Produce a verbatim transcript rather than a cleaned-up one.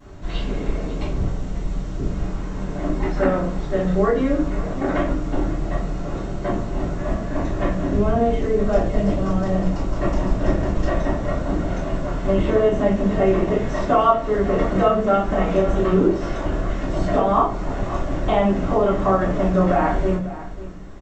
So stand toward you. You want to make sure you've got tension on it. Make sure it's nice and tight. If it stops or if it dugs up and it gets loose, stop and pull it apart and go back. Go back.